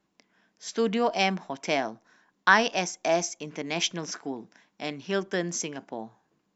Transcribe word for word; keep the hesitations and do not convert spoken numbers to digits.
Studio M Hotel I S S International School and Hilton Singapore